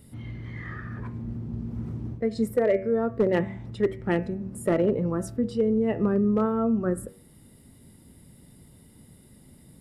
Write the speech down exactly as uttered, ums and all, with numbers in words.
Like she said, I grew up in a church planting setting in West Virginia. My mom was